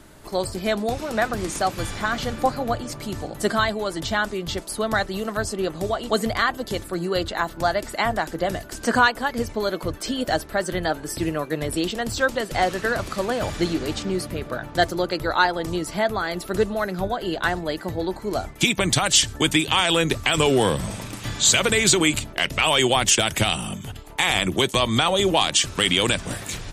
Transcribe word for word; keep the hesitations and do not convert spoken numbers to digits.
Close to him will remember his selfless passion for Hawaii's people. Takai, who was a championship swimmer at the University of Hawaii, was an advocate for U H athletics and academics. Takai cut his political teeth as president of the student organization and served as editor of Kaleo, the U H newspaper. That's a look at your Island News headlines. For Good Morning Hawaii, I'm Leika Holokula. Keep in touch with the island and the world. Seven days a week at Maui Watch dot com and with the Maui Watch Radio Network.